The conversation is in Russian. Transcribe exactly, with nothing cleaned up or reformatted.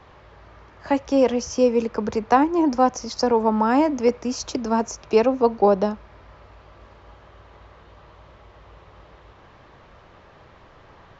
хоккей россия великобритания двадцать второго мая две тысячи двадцать первого года.